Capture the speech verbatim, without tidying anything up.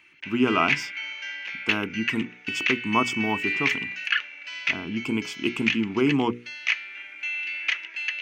realize that you can expect much more of your clothing. Uh, you can ex- it can be way more